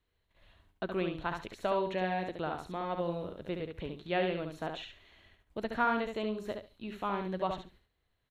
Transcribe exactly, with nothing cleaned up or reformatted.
A green plastic soldier, the glass marble, a vivid pink yo-yo and such were the kind of things that you find in the bottom